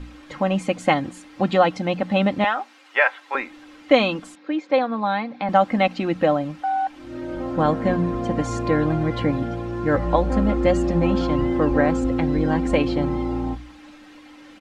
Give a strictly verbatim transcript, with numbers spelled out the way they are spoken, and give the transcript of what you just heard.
twenty-six cents. Would you like to make a payment now? Yes, please. Thanks. Please stay on the line and I'll connect you with billing. Welcome to the Sterling Retreat, your ultimate destination for rest and relaxation.